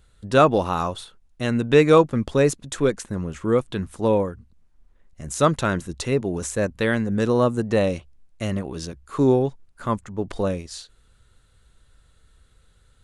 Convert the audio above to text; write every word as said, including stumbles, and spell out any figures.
double house, and the big open place betwixt them was roofed and floored. And sometimes the table was set there in the middle of the day, and it was a cool, comfortable place.